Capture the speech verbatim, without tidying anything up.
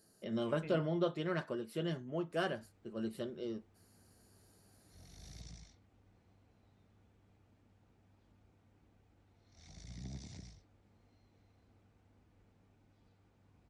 En el resto sí. del mundo tiene unas colecciones muy caras de colección. Eh,